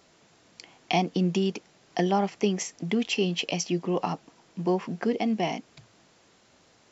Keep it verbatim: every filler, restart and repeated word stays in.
and indeed a lot of things do change as you grow up both good and bad